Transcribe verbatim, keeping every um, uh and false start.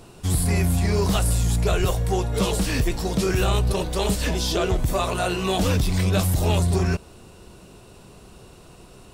Tous ces vieux racistes jusqu'à leur potence, les cours de l'intendance, les jalons parlent allemand, j'écris la France de